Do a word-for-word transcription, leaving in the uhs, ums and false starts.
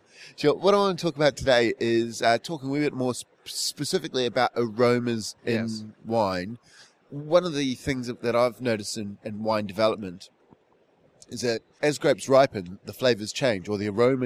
Sure. What I want to talk about today is uh, talking a bit more sp- specifically about aromas in yes. wine. One of the things that I've noticed in, in wine development is that as grapes ripen, the flavors change, or the aroma